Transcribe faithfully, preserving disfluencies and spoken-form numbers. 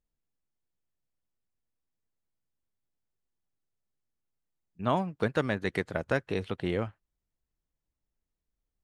No, cuéntame de qué trata, qué es lo que lleva.